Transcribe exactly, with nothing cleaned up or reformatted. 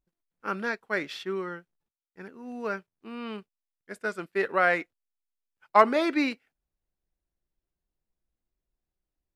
I'm not quite sure. And ooh, uh, mm, this doesn't fit right. Or maybe